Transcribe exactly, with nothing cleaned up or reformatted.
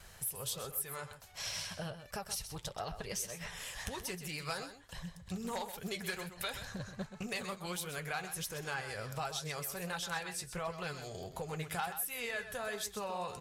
slušalcima. Uh, kako si putovala prije svega? Put je divan, nov, nigde rupe, nema gužve na granici, što je najvažnije. U stvari, naš najveći problem u komunikaciji je taj što